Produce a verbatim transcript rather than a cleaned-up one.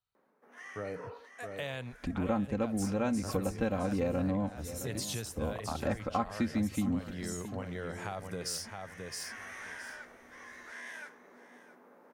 Right. And durante la Vulran i collaterali erano it's just the, it's just Axis Infinity. When you when you have this have this